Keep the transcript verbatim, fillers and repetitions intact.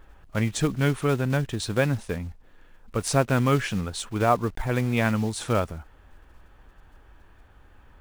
and he took no further notice of anything, but sat there motionless without repelling the animals further.